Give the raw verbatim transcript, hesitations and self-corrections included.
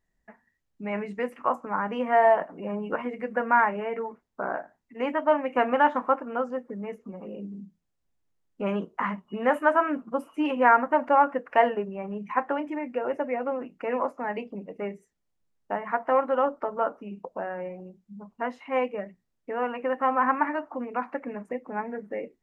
ما مش بيصرف اصلا عليها، يعني وحش جدا مع عياله، فليه تفضل مكملة عشان خاطر نظرة الناس يعني؟ يعني هت- الناس مثلا بصي هي عامة بتقعد تتكلم، يعني حتى وانتي متجوزة بيقعدوا يتكلموا اصلا عليكي من الاساس. يعني حتى برضه لو اتطلقتي فيعني مفيهاش حاجة كده ولا كده، فاهمة؟ أهم حاجة تكون راحتك النفسية تكون عاملة ازاي.